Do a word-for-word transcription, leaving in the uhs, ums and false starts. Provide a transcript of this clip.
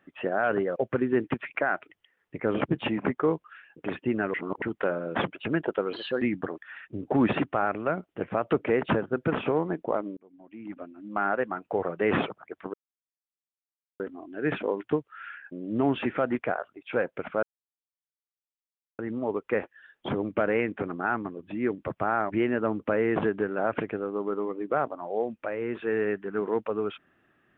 giudiziari o per identificarli. Nel caso specifico, Cristina l'ho conosciuta semplicemente attraverso il libro in cui si parla del fatto che certe persone quando morivano in mare, ma ancora adesso perché il problema non è risolto, non si fa di carli, cioè per fare in modo che se un parente, una mamma, uno zio, un papà viene da un paese dell'Africa da dove loro arrivavano o un paese dell'Europa dove